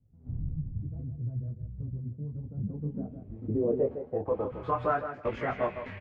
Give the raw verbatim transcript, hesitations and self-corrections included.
You do a take and put the soft side of the strap up.